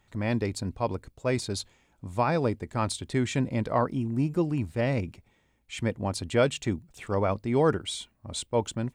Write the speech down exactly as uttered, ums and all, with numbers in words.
Mandates in public places violate the Constitution and are illegally vague. Schmidt wants a judge to throw out the orders. A spokesman